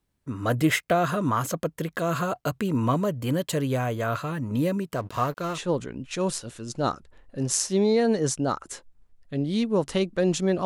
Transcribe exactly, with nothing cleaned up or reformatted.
मदिष्टाः मासपत्रिकाः अपि मम दिनचर्यायाः नियमितभागाः Children, Joseph is not, and Simeon is not, and ye will take Benjamin